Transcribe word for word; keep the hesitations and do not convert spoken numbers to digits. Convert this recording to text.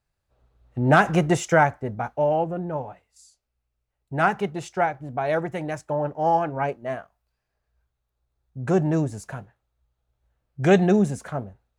And not get distracted by all the noise. Not get distracted by everything that's going on right now. Good news is coming. Good news is coming.